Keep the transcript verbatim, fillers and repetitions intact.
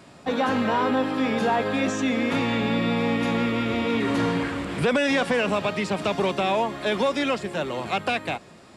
Δεν με ενδιαφέρει αν θα πατήσει αυτά που ρωτάω. Εγώ δήλωση θέλω. Ατάκα.